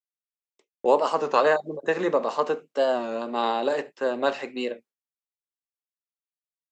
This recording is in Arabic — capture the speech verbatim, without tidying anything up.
وأبقى حاطط عليها قبل ما تغلي بابقى حاطط معلقة ملح كبيرة.